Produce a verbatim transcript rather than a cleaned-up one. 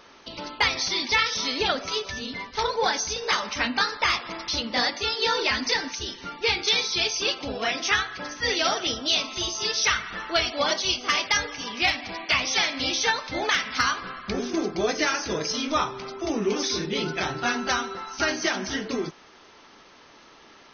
办事扎实又积极，通过洗脑传帮带，品德兼优扬正气，认真学习古文昌，自有理念记心上，为国聚财当己任，改善民生福满堂。不负国家所希望，不辱使命敢担当，三项制度